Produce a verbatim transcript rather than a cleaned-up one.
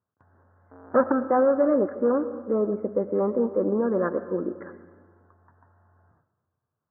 Resultados de la elección del vicepresidente interino de la República.